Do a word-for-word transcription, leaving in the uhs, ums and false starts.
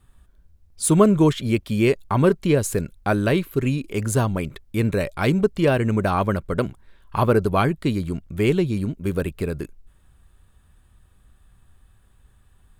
சுமன் கோஷ் இயக்கிய அமர்த்யா சென், எ லைஃப் ரீ எக்ஸாமைன்ட் என்ற ஐம்பத்தி ஆறு நிமிட ஆவணப்படம் அவரது வாழ்க்கையையும் வேலையையும் விவரிக்கிறது.